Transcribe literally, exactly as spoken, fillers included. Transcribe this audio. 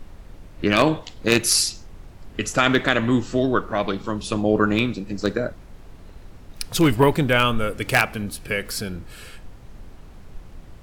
you know, it's it's time to kind of move forward probably from some older names and things like that. So we've broken down the, the captain's picks, and